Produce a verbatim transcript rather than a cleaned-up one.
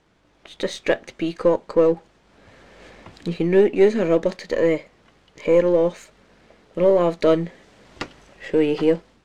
just a stripped peacock quill. You can use a rubber to get the herl off. And all I've done, show you here,